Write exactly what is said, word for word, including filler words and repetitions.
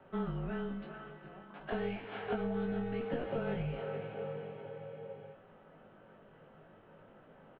Around, I, I wanna make that body.